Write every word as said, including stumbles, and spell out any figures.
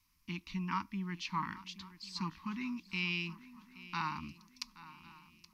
it cannot be recharged. So putting a um,